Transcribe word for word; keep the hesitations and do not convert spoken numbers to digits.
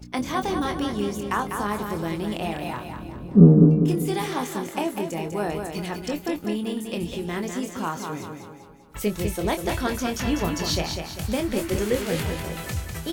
and how they might be used outside of the learning area. Consider how some everyday words can have different meanings in a humanities classroom. Simply select the content you want to share, then pick the delivery method.